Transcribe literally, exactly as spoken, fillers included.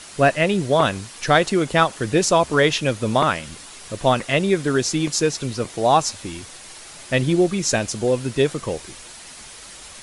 Let any one try to account for this operation of the mind upon any of the received systems of philosophy, and he will be sensible of the difficulty.